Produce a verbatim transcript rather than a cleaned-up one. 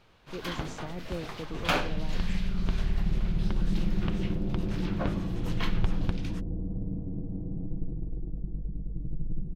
It was a sad day for the Israelites.